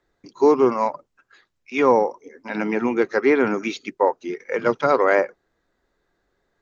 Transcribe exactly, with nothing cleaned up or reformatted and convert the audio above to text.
corrono, io nella mia lunga carriera ne ho visti pochi e Lautaro è